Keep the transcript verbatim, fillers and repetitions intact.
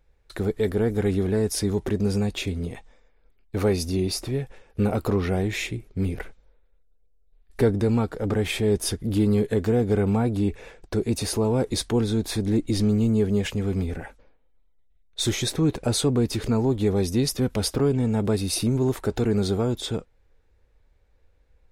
эгрегора является его предназначение — воздействие на окружающий мир. Когда маг обращается к гению эгрегора магии, то эти слова используются для изменения внешнего мира. Существует особая технология воздействия, построенная на базе символов, которые называются